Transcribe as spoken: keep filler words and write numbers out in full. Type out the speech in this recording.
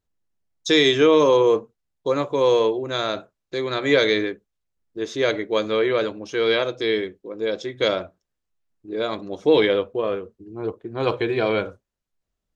Sí, yo conozco una, tengo una amiga que decía que cuando iba a los museos de arte, cuando era chica, le daban como fobia a los cuadros, no los, no los quería ver.